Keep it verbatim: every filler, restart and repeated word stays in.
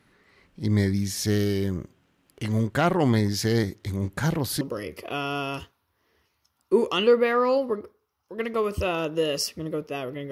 Y me dice, en un carro, me dice, en un carro, sí. Break. Uh, ooh, underbarrel. We're, we're going to go with uh, this. We're going to go with that. We're going to go